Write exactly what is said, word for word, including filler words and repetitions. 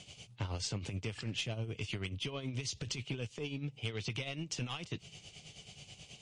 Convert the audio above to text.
our Something Different show. If you're enjoying this particular theme, hear it again tonight at